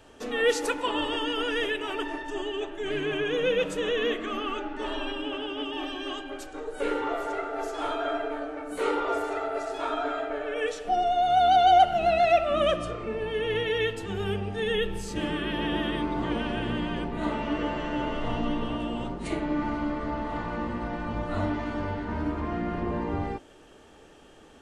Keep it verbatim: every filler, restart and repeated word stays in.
Nicht weinen, du gütiger Gott. Sie musst ja nicht weinen, sie musst ja nicht weinen. Ich habe betreten die Zehn Gebote.